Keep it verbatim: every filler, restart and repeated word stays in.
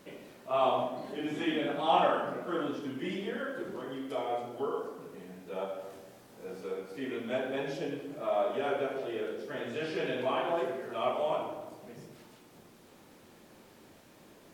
Um, it is an honor and a privilege to be here to bring you God's Word. And uh, as uh, Stephen mentioned, uh, yeah, definitely a transition in my life. You're not on.